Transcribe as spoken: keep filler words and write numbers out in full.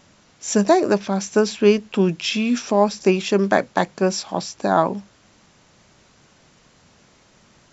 select the fastest way to G four Station Backpackers Hostel